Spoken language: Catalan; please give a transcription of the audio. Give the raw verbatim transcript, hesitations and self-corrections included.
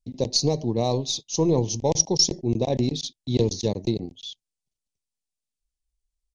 hàbitats naturals són els boscos secundaris i els jardins.